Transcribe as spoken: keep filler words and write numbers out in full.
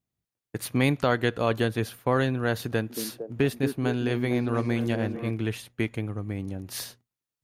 Its main target audience is foreign residents, businessmen living in Romania and English-speaking Romanians.